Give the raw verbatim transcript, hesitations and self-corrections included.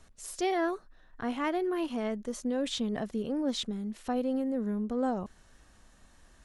Still, I had in my head this notion of the Englishman fighting in the room below.